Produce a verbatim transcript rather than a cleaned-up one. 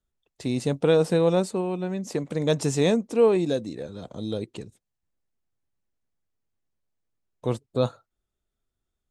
Sí, siempre hace golazo Lamine, siempre engancha hacia adentro y la tira a la- al lado izquierdo. Corta.